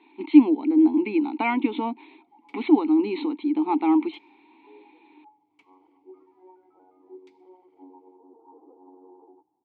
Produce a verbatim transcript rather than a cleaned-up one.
尽我的能力了。当然就是说不是我能力所及的话，当然不行。